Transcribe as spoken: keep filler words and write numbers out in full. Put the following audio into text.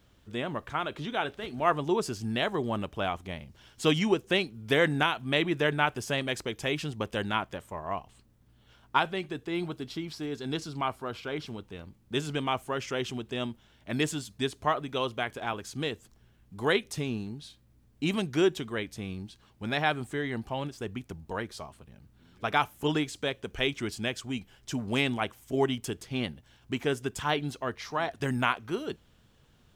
them are kind of, because you got to think Marvin Lewis has never won the playoff game. So you would think they're not, maybe they're not the same expectations, but they're not that far off. I think the thing with the Chiefs is, and this is my frustration with them, this has been my frustration with them, and this is this partly goes back to Alex Smith. Great teams, even good to great teams, when they have inferior opponents, they beat the brakes off of them. Like, I fully expect the Patriots next week to win like forty to ten because the Titans are trash. They're not good.